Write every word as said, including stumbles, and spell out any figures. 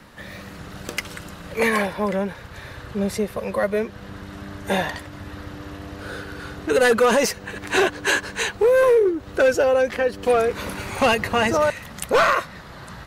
Hold on. Let me see if I can grab him. Look at that, guys. Woo! Don't say I don't catch pike. Right, guys. Ah!